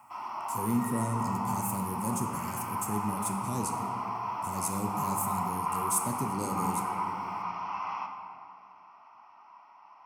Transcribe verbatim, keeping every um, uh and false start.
Carrying Crown and the Pathfinder Adventure Path are trademarks of Paizo. Paizo, Pathfinder, their respective logos